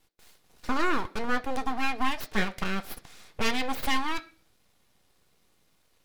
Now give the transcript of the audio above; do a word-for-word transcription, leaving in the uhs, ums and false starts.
Hello, and welcome to the Weird Words Podcast. My name is Sarah.